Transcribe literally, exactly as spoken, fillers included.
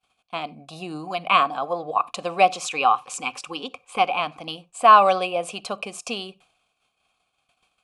"And you and Anna will walk to the registry office next week," said Anthony sourly as he took his tea.